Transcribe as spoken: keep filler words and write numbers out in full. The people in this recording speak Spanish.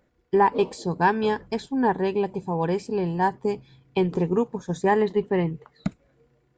La exogamia es una regla que favorece el enlace entre grupos sociales diferentes.